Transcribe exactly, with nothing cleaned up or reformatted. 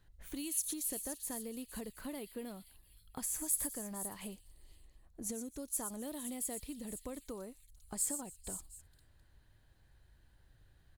फ्रीजची सतत चाललेली खडखड ऐकणं अस्वस्थ करणारं आहे. जणू तो चांगलं राहण्यासाठी धडपडतोय असं वाटतं.